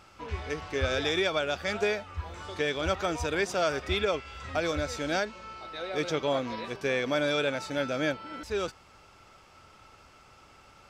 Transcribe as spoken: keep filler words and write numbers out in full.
Es que alegría para la gente, que conozcan cervezas de estilo, algo nacional, hecho con este, mano de obra nacional también. Hace dos